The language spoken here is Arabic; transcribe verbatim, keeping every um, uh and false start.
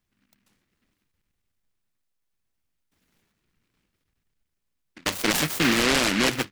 بحس ان هو مرهق